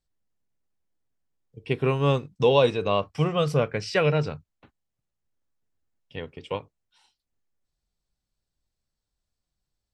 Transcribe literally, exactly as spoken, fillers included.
오케이, 그러면 너가 이제 나 부르면서 약간 시작을 하자. 오케이, 오케이, 좋아.